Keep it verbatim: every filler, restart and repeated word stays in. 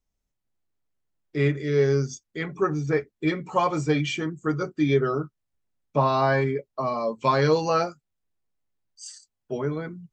It is improvisa- improvisation for the theater by uh, Viola Spolin.